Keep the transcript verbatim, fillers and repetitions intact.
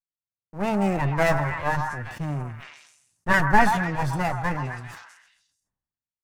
We need another earthly king. Their vision was not big enough.